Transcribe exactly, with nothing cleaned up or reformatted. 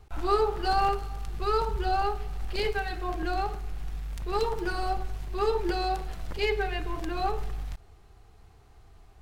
Bourblot, bourblot, qui veut mes bourbelots? Bourblot, bourblot, qui veut mes bourbelots?